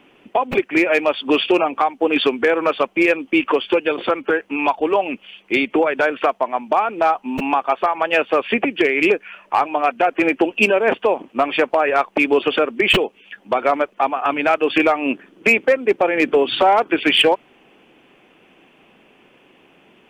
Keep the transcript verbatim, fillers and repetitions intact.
publicly ay mas gusto ng kampo ni Sombrero na sa P N P Custodial Center makulong. Ito ay dahil sa pangamba na makasama niya sa City Jail ang mga dati nitong inaresto nang siya pa ay aktibo sa serbisyo. Bagamat aminado silang depende pa rin ito sa desisyon